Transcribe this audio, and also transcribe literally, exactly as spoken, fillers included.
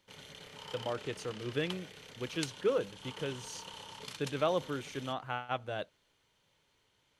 the markets are moving, which is good because the developers should not have that